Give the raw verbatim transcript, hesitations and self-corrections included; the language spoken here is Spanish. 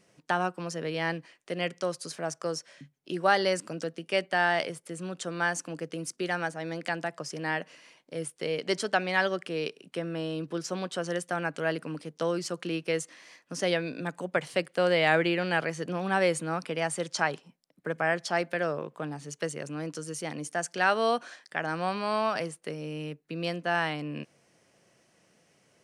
cómo se veían, tener todos tus frascos iguales, con tu etiqueta, este, es mucho más, como que te inspira más. A mí me encanta cocinar. Este, de hecho, también algo que, que me impulsó mucho a hacer Estado Natural y como que todo hizo clic es, no sé, yo me acuerdo perfecto de abrir una receta, no, una vez, ¿no? Quería hacer chai, preparar chai, pero con las especias, ¿no? Entonces decían, necesitas clavo, cardamomo, este, pimienta en...